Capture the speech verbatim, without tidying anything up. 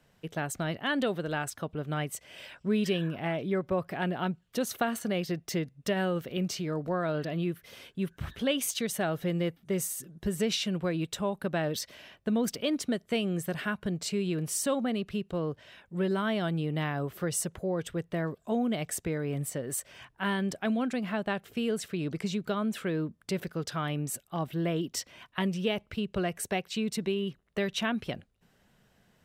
last night and over the last couple of nights reading uh, your book, and I'm just fascinated to delve into your world, and you've you've placed yourself in the, this position where you talk about the most intimate things that happen to you, and so many people rely on you now for support with their own experiences, and I'm wondering how that feels for you, because you've gone through difficult times of late and yet people expect you to be their champion.